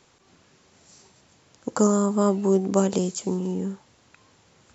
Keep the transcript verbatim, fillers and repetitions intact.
голова будет болеть у нее